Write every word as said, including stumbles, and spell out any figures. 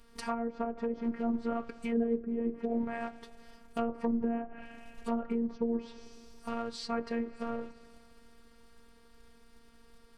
Tire citation comes up in A P A format. Uh, from that uh, in source uh, citation. Uh,